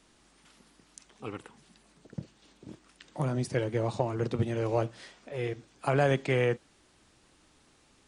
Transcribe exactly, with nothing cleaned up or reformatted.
Alberto. Hola, mister. Aquí abajo, Alberto Piñero de Igual. Eh, habla de que